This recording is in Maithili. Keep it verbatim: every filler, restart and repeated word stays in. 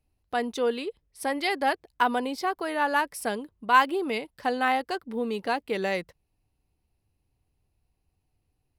पंचोली संजय दत्त आ मनीषा कोइरालाक सङ्ग 'बागी'मे खलनायकक भूमिका कयलथि।